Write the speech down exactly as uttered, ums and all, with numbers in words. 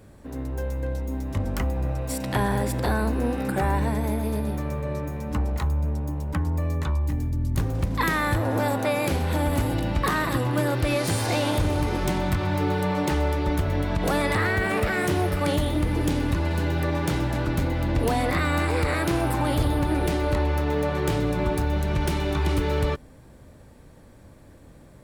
Stars don't cry. I will be heard, I will be seen. When I am queen, when I am queen.